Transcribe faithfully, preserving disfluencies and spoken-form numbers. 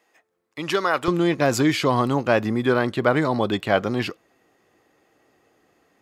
اینجا مردم نوعی غذای شاهانه و قدیمی دارن که برای آماده کردنش